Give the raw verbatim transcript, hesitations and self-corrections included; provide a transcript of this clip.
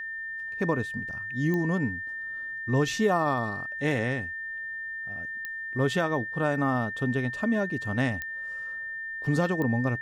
해버렸습니다. 이유는 러시아에 러시아가 우크라이나 전쟁에 참여하기 전에 군사적으로 뭔가를